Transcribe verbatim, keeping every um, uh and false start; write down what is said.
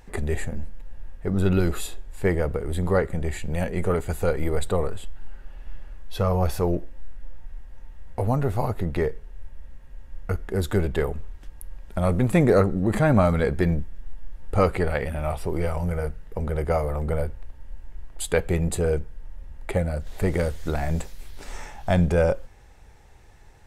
condition. It was a loose figure, but it was in great condition. Yeah, he got it for thirty US dollars. So I thought, I wonder if I could get a, as good a deal. And I'd been thinking, we came home and it had been percolating, and I thought, yeah, I'm gonna, I'm gonna go and I'm gonna step into kind of figure land, and uh,